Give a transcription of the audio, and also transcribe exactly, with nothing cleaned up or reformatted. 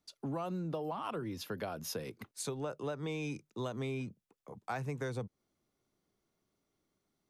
run the lotteries, for God's sake. So let let me let me. I think there's a